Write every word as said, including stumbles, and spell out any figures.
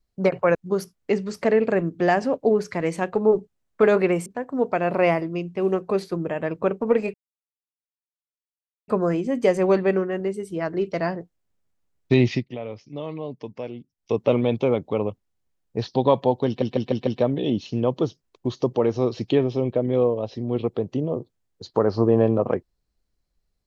De acuerdo. Bus- es buscar el reemplazo o buscar esa como progresita como para realmente uno acostumbrar al cuerpo, porque como dices, ya se vuelven una necesidad literal. Sí, sí, claro. No, no, total, totalmente de acuerdo. Es poco a poco el, el, el, el, el cambio y si no, pues justo por eso, si quieres hacer un cambio así muy repentino, pues por eso vienen las reglas.